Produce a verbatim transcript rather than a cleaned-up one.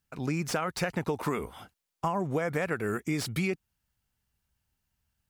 leads our technical crew. Our web editor is Beat.